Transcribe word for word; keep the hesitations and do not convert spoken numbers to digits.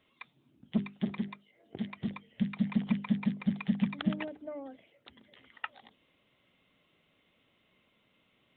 ноль.